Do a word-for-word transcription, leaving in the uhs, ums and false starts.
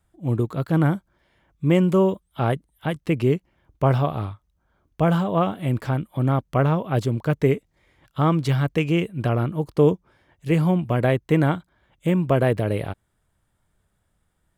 ᱚᱰᱚᱠ ᱟᱠᱟᱱᱟ ᱢᱮᱱᱫᱚ ᱟᱡ ᱟᱡᱛᱮᱜᱮ ᱯᱟᱲᱦᱟᱣᱜ ᱟ ᱯᱟᱲᱦᱟᱣᱜ ᱟ ᱮᱱᱠᱷᱟᱱ ᱚᱱᱟ ᱯᱟᱲᱦᱟᱣ ᱟᱸᱡᱚᱢ ᱠᱟᱛᱮ ᱟᱢ ᱡᱟᱦᱟᱸᱛᱮᱜᱮ ᱫᱟᱬᱟᱱ ᱚᱠᱛᱚ ᱨᱮᱦᱚᱸᱢ ᱵᱟᱰᱟᱭ ᱛᱮᱱᱟᱜ ᱮᱢ ᱵᱟᱰᱟᱭ ᱫᱟᱲᱮᱭᱟᱜ ᱟ ᱾